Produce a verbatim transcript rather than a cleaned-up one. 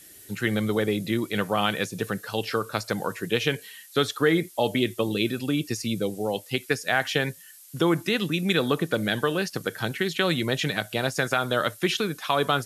and treating them the way they do in Iran as a different culture, custom, or tradition. So it's great, albeit belatedly, to see the world take this action. Though it did lead me to look at the member list of the countries, Jill. You mentioned Afghanistan's on there. Officially, the Taliban's